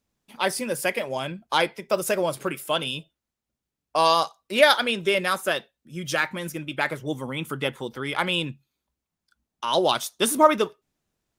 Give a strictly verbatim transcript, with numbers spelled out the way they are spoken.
I've seen the second one. I think thought the second one's pretty funny. Uh, yeah, I mean, they announced that Hugh Jackman's going to be back as Wolverine for Deadpool three. I mean, I'll watch. This is probably the...